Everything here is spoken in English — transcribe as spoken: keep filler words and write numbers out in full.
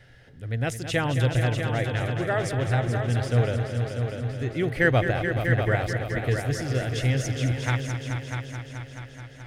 I mean, that's, I mean, the that's challenge up ahead of them right now. Regardless of what's happening with Minnesota, Minnesota, you don't care about that if you're Nebraska, because this is a chance that you have to.